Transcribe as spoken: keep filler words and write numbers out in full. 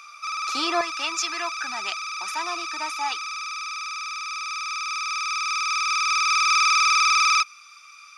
黄色い点字ブロックまでお下がりください。